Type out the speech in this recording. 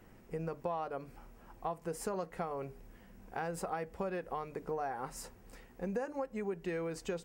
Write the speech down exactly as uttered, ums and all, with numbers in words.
in the bottom of the silicone as I put it on the glass. And then what you would do is just